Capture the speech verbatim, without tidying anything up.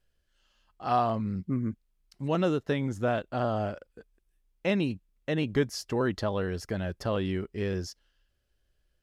Um, mm-hmm. One of the things that uh, any any good storyteller is going to tell you is